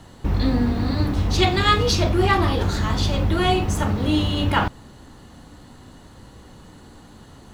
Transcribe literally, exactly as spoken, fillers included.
อืมเช็ดหน้านี่เช็ดด้วยอะไรเหรอคะเช็ดด้วยสำลีกับ